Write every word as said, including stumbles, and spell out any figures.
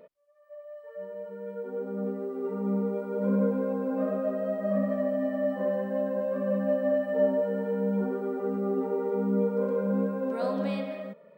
Roman